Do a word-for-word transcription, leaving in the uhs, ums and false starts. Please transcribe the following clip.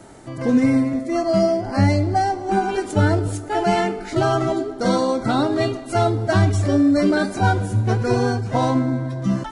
Kom ut über eine Runde zwanziger weggeschlagen, da kann ich zum Tagsstunde immer zwanziger durchhaben.